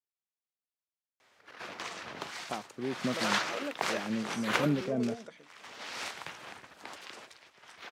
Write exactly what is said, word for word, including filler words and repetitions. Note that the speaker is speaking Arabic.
تدفع فلوس مثلا يعني من كام لكام مثلا؟